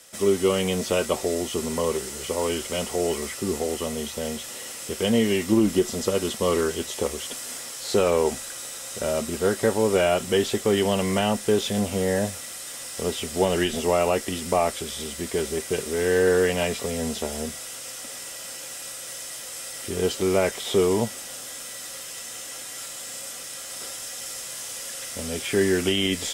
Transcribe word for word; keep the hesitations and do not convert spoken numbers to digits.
Glue going inside the holes of the motor. There's always vent holes or screw holes on these things. If any of your glue gets inside this motor, it's toast. So uh, be very careful with that. Basically, you want to mount this in here. Well, this is one of the reasons why I like these boxes, is because they fit very nicely inside. Just like so. And make sure your leads